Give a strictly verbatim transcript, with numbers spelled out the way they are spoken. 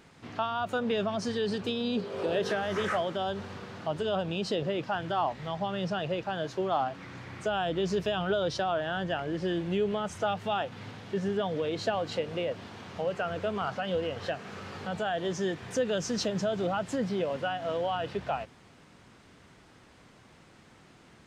它分别方式就是第一有 H I D 头灯，好，这个很明显可以看到，然后画面上也可以看得出来。再来就是非常热销，人家讲就是 New Mazda 五，就是这种微笑前脸，我长得跟马三有点像。那再来就是这个是前车主他自己有在额外去改。